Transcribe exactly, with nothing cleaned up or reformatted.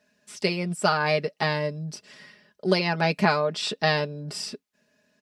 stay inside and lay on my couch and